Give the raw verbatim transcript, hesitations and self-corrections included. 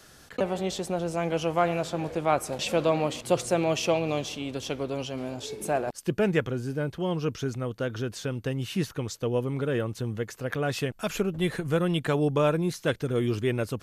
Najważniejsze jest nasze zaangażowanie, nasza motywacja, świadomość, co chcemy osiągnąć i do czego dążymy, nasze cele. Stypendia prezydent Łomży przyznał także trzem tenisistkom stołowym grającym w Ekstraklasie, a wśród nich Weronika Łuba-Arnista, która już wie, na co